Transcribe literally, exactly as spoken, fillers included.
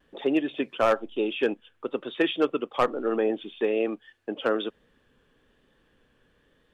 Continue to seek clarification, but the position of the department remains the same in terms of